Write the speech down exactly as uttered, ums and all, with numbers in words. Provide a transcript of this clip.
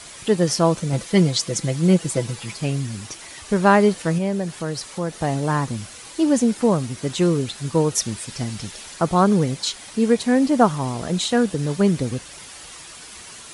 After the Sultan had finished this magnificent entertainment, provided for him and for his court by Aladdin, he was informed that the jewelers and goldsmiths attended, upon which he returned to the hall and showed them the window with